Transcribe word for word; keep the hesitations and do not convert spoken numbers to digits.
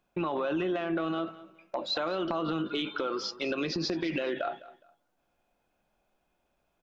a wealthy landowner of several thousand acres in the Mississippi Delta.